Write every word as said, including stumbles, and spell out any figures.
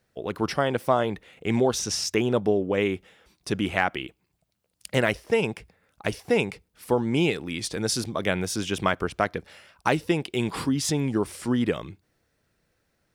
Like we're trying to find a more sustainable way to be happy. And I think, I think for me at least, and this is, again, this is just my perspective, I think increasing your freedom